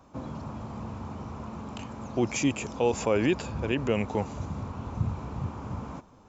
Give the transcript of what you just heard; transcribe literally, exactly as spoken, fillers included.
учить алфавит ребенку